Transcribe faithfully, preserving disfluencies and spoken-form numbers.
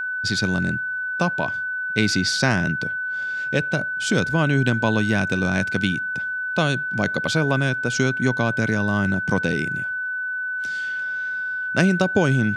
siis sellainen tapa, ei siis sääntö, että syöt vaan yhden pallon jäätelöä etkä viittä. Tai vaikkapa sellainen, että syöt joka aterialla aina proteiinia. Näihin tapoihin